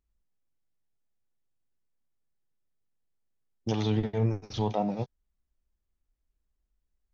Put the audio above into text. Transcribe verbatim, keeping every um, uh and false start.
de los viernes botanas.